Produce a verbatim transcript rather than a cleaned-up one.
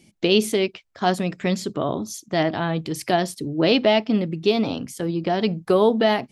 basic cosmic principles that I discussed way back in the beginning. So you got to go back